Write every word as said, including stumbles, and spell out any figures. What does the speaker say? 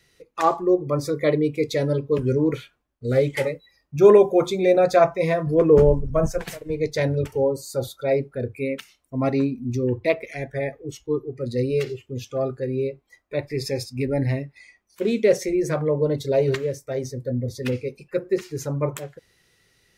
आप लोग बंसल अकेडमी के चैनल को जरूर लाइक करें। जो लोग कोचिंग लेना चाहते हैं वो लोग बंसल अकेडमी के चैनल को सब्सक्राइब करके हमारी जो टेक ऐप है उसको ऊपर जाइए, उसको इंस्टॉल करिए। प्रैक्टिस टेस्ट गिवन है, फ्री टेस्ट सीरीज हम लोगों ने चलाई हुई है सत्ताईस सितंबर से लेकर इकतीस दिसंबर तक।